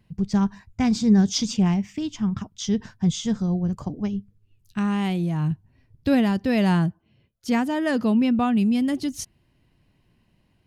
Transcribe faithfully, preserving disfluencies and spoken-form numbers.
不知道，但是呢吃起来非常好吃，很适合我的口味。哎呀，对啦对啦，夹在热狗面包里面那就